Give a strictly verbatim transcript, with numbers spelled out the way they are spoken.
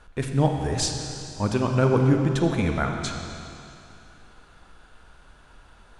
If not this, I do not know what you would be talking about.